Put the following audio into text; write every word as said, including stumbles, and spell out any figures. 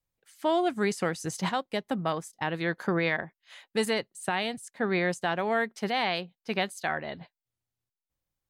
full of resources to help get the most out of your career. Visit science careers dot org today to get started.